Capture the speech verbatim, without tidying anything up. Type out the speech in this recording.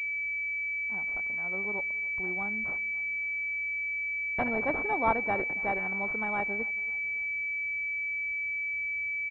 I don't fucking know, those little blue ones. Anyways, I've seen a lot of dead, dead animals in my life.